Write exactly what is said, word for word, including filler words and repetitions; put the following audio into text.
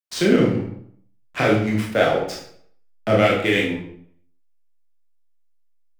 assume how you felt about getting